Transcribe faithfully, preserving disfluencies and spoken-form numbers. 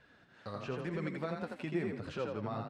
שעובדים במגוון תפקידים, תחשוב,